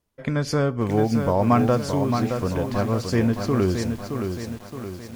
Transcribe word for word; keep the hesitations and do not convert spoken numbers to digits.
Ereignisse bewogen Baumann dazu, sich von der Terrorszene zu lösen.